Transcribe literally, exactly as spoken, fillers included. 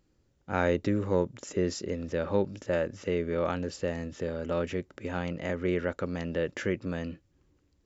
I do hope this in the hope that they will understand the logic behind every recommended treatment